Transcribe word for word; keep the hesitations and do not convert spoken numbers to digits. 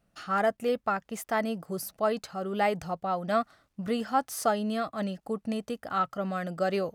भारतले पाकिस्तानी घुसपैठहरूलाई धपाउन बृहत् सैन्य अनि कूटनीतिक आक्रमण गऱ्यो।